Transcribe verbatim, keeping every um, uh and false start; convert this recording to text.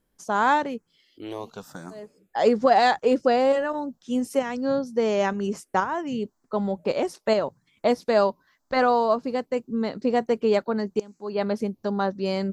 casar y, No, qué feo. pues, y fue, y fueron quince años de amistad y como que es feo, es feo. Pero fíjate, me- fíjate que ya con el tiempo ya me siento más bien